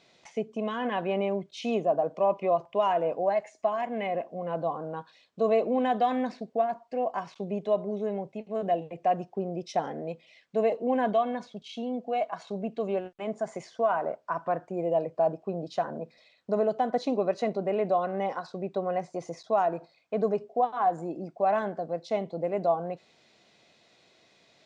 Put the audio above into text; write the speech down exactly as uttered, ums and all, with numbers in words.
settimana viene uccisa dal proprio attuale o ex partner una donna, dove una donna su quattro ha subito abuso emotivo dall'età di quindici anni, dove una donna su cinque ha subito violenza sessuale a partire dall'età di quindici anni, dove l'ottantacinque per cento delle donne ha subito molestie sessuali e dove quasi il quaranta per cento delle donne